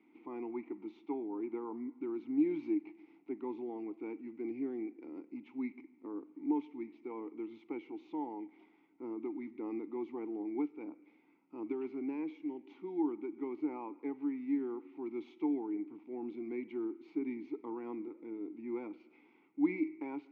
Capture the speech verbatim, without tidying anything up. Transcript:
final week of the story. There are there is music that goes along with that. You've been hearing uh, each week, or most weeks, there, there's a special song uh, that we've done that goes right along with that. Uh, there is a national tour that goes out every year for the story and performs in major cities around uh, the U S We asked